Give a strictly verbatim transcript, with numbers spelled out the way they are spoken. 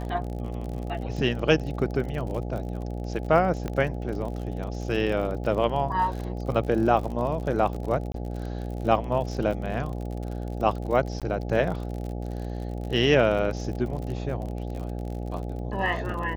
Hein. Voilà. C'est une vraie dichotomie en Bretagne, hein. C'est pas, c'est pas une plaisanterie, hein. C'est, euh, t'as vraiment Ah, ce qu'on appelle l'Armor et l'Argoat. L'Armor, c'est la mer. L'Argoat, c'est la terre. Et euh, c'est deux mondes différents, je dirais. Enfin, deux mondes ouais, ouais, différents. ouais.